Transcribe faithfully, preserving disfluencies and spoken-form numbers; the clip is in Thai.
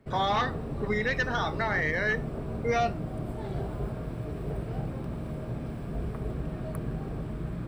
ขอกูมีเรื่องจะถามหน่อยเอ้ยเพื่อน